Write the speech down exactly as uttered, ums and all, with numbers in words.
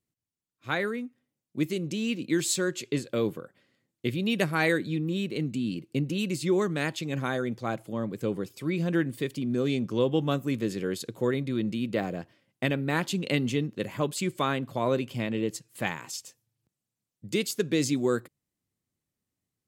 Hiring? With Indeed, your search is over. If you need to hire, you need Indeed. Indeed is your matching and hiring platform with over three hundred fifty million global monthly visitors, according to Indeed data, and a matching engine that helps you find quality candidates fast. Ditch the busy work.